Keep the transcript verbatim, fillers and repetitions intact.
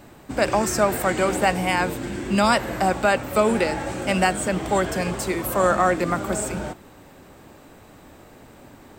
But also for those that have not uh, but voted, and that's important to, for our democracy.